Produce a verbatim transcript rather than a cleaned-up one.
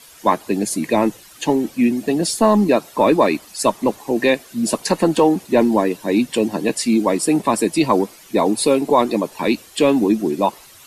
劃定嘅時間從原定嘅三日改為十六號嘅二十七分鐘，因為喺進行一次衛星發射之後，有相關嘅物體將會回落。